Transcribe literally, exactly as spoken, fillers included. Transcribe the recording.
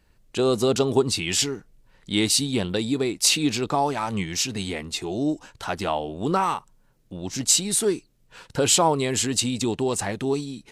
这则征婚启事也吸引了一位气质高雅女士的眼球，她叫吴娜，五十七岁。她少年时期就多才多艺，